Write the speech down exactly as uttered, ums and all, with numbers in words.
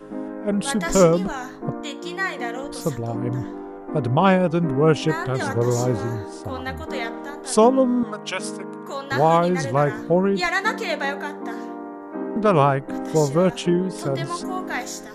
and superb, sublime, admired and worshipped as the rising sun, solemn, majestic, wise like horrid, and alike for virtue says